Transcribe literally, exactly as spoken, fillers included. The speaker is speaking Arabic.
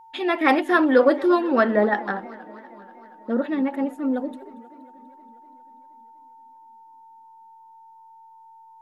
هناك هنفهم لغتهم ولا لأ؟ لو رحنا هناك هنفهم لغتهم.